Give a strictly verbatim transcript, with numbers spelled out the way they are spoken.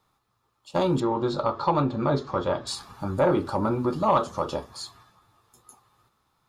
Change orders are common to most projects, and very common with large projects.